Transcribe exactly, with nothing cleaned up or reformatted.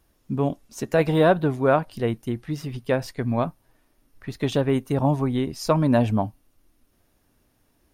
Bon, c'est agréable de voir qu'il a été plus efficace que moi, puisque j'avais été renvoyé sans ménagement.